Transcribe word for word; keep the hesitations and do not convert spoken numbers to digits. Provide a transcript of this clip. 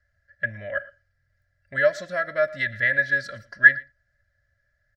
and more. We also talk about the advantages of grid